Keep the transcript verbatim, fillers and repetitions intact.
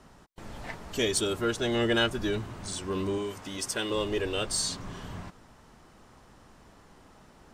Okay, so the first thing we're gonna have to do is remove these ten millimeter nuts.